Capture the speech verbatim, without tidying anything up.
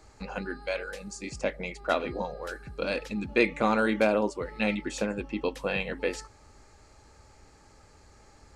hundred veterans, these techniques probably won't work. But in the big Connery battles where ninety percent of the people playing are basically